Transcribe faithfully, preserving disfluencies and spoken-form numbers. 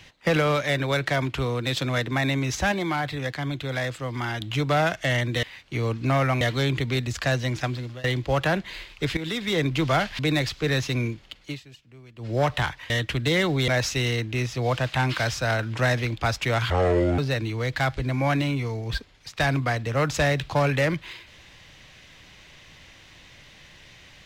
Hello and welcome to Nationwide. My name is Sani Martin. We are coming to you live from uh, Juba, and uh, you no longer are going to be discussing something very important. If you live here in Juba, been experiencing issues to do with water. Uh, today we uh, see these water tankers uh, driving past your house, and you wake up in the morning, you stand by the roadside, call them.